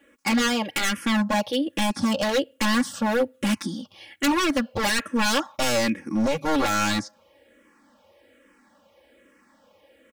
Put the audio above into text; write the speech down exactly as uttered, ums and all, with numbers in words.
And I am Afro Becky, aka Afro Becky. And we're the Black Law and Legal Lies